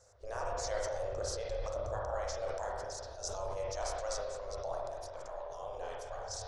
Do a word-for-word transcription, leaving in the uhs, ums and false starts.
He nodded cheerfully and proceeded with the preparation of breakfast, as though he had just risen from his blanket after a long night's rest.